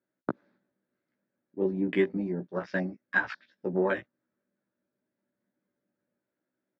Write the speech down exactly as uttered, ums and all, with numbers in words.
"Will you give me your blessing?" asked the boy.